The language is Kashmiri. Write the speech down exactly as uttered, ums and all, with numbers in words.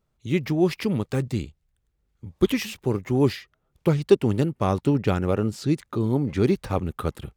یہ جوش چھ متعدی! بہٕ تہ چھس پرجوش تۄہہ تہٕ تہنٛدٮ۪ن پالتو جانورن سۭتۍ کٲم جٲری تھاونہٕ خٲطرٕ۔